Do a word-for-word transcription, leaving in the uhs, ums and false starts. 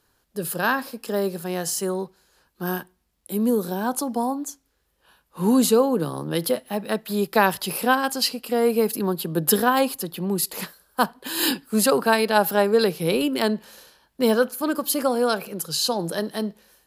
de vraag gekregen van ja, Sil, maar Emiel Ratelband? Hoezo dan? Weet je, heb, heb je je kaartje gratis gekregen? Heeft iemand je bedreigd dat je moest gaan? Hoezo ga je daar vrijwillig heen? En nee, dat vond ik op zich al heel erg interessant. En, en